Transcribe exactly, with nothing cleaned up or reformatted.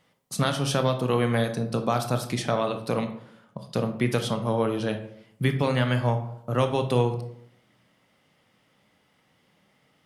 Z nášho šabatu robíme tento báštarský šabat, o ktorom, o ktorom Peterson hovorí, že vyplňame ho robotou,